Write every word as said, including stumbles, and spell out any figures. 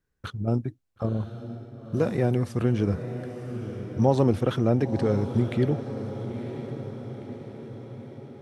الفراخ اللي عندك اه لا يعني في الرينج ده. معظم الفراخ اللي عندك بتبقى اتنين كيلو.